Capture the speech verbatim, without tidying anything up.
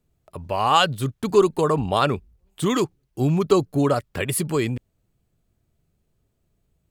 అబ్బా, జుట్టు కొరుక్కోవడం మాను. చూడు, ఉమ్ముతో కూడా తడిసిపోయింది.